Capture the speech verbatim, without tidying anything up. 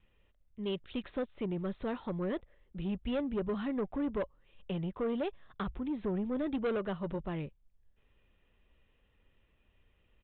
নেটফ্লিক্সত cinema চোৱাৰ সময়ত V P N ব্যৱহাৰ নকৰিব। এনে কৰিলে আপুনি জৰিমনা দিব লগা হ'ব পাৰে।